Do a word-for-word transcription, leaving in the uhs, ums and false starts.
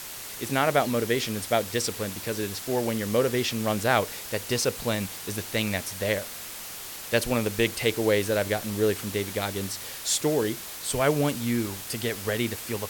It's not about motivation, it's about discipline, because it is for when your motivation runs out, that discipline is the thing that's there. That's one of the big takeaways that I've gotten really from David Goggins' story. So I want you to get ready to feel the